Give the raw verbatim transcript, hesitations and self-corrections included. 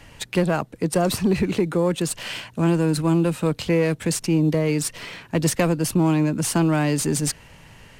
get up. It's absolutely gorgeous. One of those wonderful, clear, pristine days. I discovered this morning that the sunrise is as